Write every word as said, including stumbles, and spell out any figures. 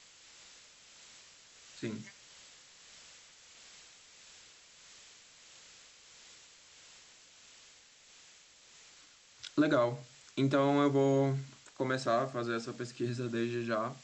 Sim. Legal. Então eu vou começar a fazer essa pesquisa desde já.